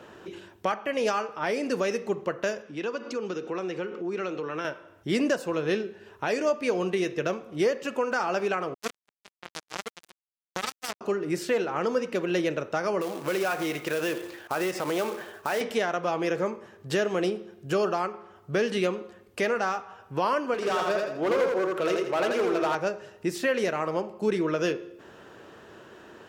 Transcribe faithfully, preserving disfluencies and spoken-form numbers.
பட்டினியால் ஐந்து வயதுக்குட்பட்ட இருபத்தி ஒன்பது குழந்தைகள் உயிரிழந்துள்ளன. இந்த சூழலில் ஐரோப்பிய ஒன்றியத்திடம் ஏற்றுக்கொண்ட அளவிலான இஸ்ரேல் அனுமதிக்கவில்லை என்ற தகவலும் வெளியாகி இருக்கிறது. அதே சமயம் ஐக்கிய அரபு அமீரகம், ஜெர்மனி, ஜோர்டான், பெல்ஜியம், கனடா வான்வழியாக உணவுப் பொருட்களை வழங்கியுள்ளதாக இஸ்ரேலிய ராணுவம் கூறியுள்ளது.